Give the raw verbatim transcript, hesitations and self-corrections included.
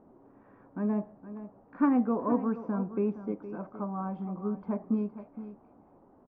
I'm going to I'm going to kind of go over some basics of collage and glue technique.